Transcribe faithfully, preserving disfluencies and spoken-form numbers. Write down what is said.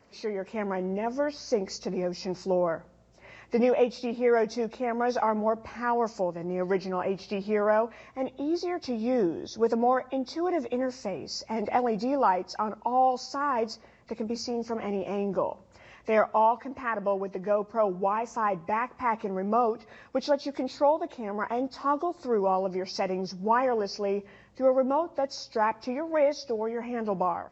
Sure your camera never sinks to the ocean floor. The new H D Hero two cameras are more powerful than the original H D Hero and easier to use with a more intuitive interface and L E D lights on all sides that can be seen from any angle. They are all compatible with the GoPro Wi-Fi backpack and remote, which lets you control the camera and toggle through all of your settings wirelessly through a remote that's strapped to your wrist or your handlebar.